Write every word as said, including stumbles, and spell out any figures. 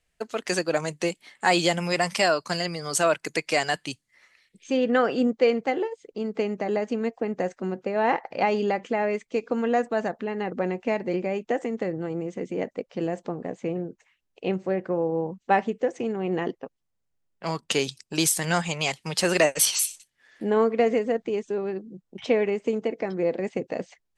porque seguramente ahí ya no me hubieran quedado con el mismo sabor que te quedan a ti. Sí, no, inténtalas, inténtalas y me cuentas cómo te va. Ahí la clave es que como las vas a aplanar van a quedar delgaditas, entonces no hay necesidad de que las pongas en, en fuego bajito, sino en alto. Ok, listo, no, genial, muchas gracias. No, gracias a ti, eso chévere este intercambio de recetas.